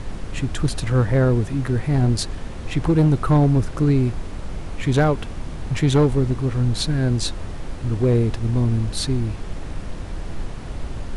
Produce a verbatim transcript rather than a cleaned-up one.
She twisted her hair with eager hands. She put in the comb with glee. She's out, and she's over the glittering sands, and away to the moaning sea.